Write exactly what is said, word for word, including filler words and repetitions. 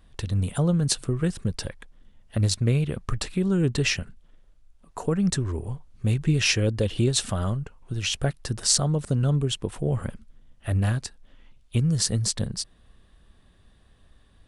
in the elements of arithmetic and has made a particular addition, according to rule, may be assured that he has found with respect to the sum of the numbers before him, and that, in this instance,